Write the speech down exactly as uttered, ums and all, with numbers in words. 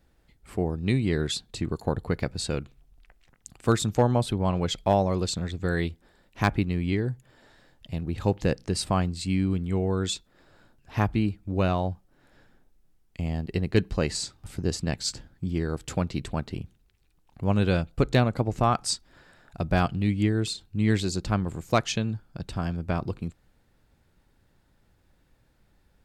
for New Year's to record a quick episode. First and foremost, we want to wish all our listeners a very happy new year, and we hope that this finds you and yours happy, well, and in a good place for this next year of twenty twenty. I wanted to put down a couple thoughts about New Year's. New Year's is a time of reflection, a time about looking